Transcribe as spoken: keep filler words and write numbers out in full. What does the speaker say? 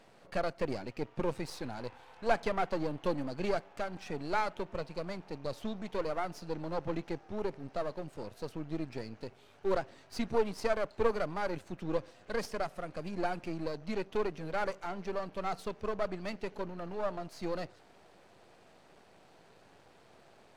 caratteriale che professionale. La chiamata di Antonio Magri ha cancellato praticamente da subito le avanze del Monopoli, che pure puntava con forza sul dirigente. Ora si può iniziare a programmare il futuro. Resterà a Francavilla anche il direttore generale Angelo Antonazzo, probabilmente con una nuova mansione